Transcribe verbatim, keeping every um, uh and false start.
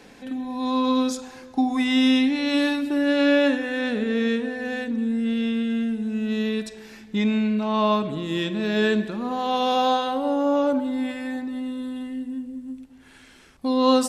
qui venit in nomine Domini.